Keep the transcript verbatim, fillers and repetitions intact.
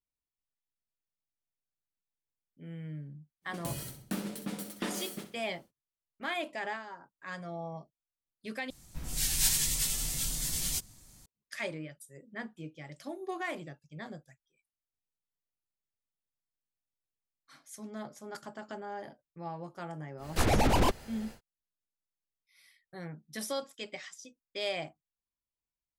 うん。あの、走って、前から、あの、床に帰るやつ。なんていうっけあれ、トンボ帰りだったっけなんだったっけ？そんな、そんなカタカナはわからないわ。うん。うん。助走つけて走って、